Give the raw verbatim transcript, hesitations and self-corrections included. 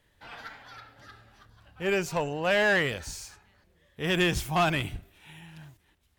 It is hilarious. It is funny.